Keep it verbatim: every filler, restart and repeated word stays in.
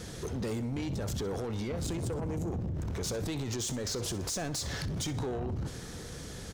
they meet after a whole year, so it's a rendezvous. Because I think it just makes absolute sense to go